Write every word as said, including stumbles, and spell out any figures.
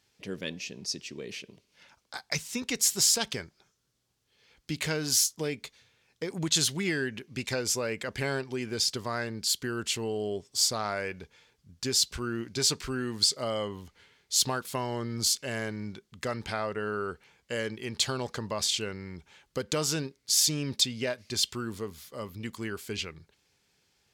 intervention situation? I think it's the second, because like, it, which is weird because like apparently this divine spiritual side disprove disapproves of smartphones and gunpowder and internal combustion, but doesn't seem to yet disprove of, of nuclear fission.